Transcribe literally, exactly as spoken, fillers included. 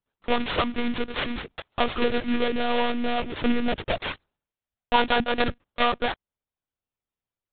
One something to the season. I'll screw at you right now on uh, with some of your next steps. On time, I got it. Uh, back.